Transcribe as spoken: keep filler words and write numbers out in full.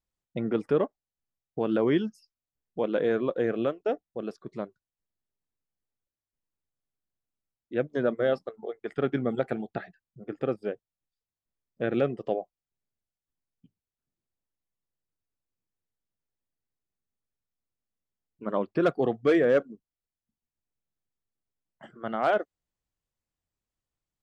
انجلترا ولا ويلز ولا إيرل... ايرلندا ولا اسكتلندا؟ يا ابني لما هي اصلا انجلترا دي المملكه المتحده، انجلترا ازاي؟ ايرلندا طبعا. ما انا قلت لك اوروبيه يا ابني. ما انا عارف.